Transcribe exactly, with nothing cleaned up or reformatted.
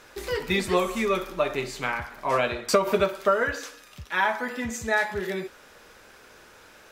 These low-key look like they smack already. So for the first African snack, we're gonna